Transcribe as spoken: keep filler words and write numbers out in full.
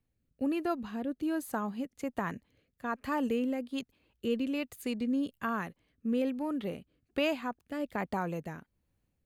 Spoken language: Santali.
ᱩᱱᱤ ᱫᱚ ᱵᱷᱟᱨᱚᱛᱤᱭᱚ ᱥᱟᱣᱦᱮᱫ ᱪᱮᱛᱟᱱ ᱠᱟᱛᱷᱟ ᱞᱟᱹᱭ ᱞᱟᱹᱜᱤᱫ ᱮᱰᱤᱞᱮᱰ, ᱥᱤᱰᱱᱤ ᱟᱨ ᱢᱮᱞᱵᱳᱨᱱ ᱨᱮ ᱯᱮ ᱦᱟᱯᱛᱟᱭ ᱠᱟᱴᱟᱣ ᱞᱮᱫᱟ ᱾